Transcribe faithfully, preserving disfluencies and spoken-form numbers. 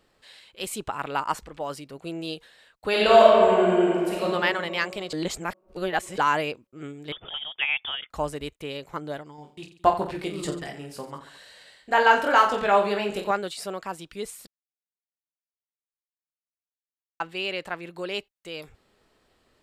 e si parla a sproposito, quindi quello mh, secondo me non è neanche necessario le cose dette quando erano poco più che diciottenni, insomma. Dall'altro lato però ovviamente quando ci sono casi più estremi, avere tra virgolette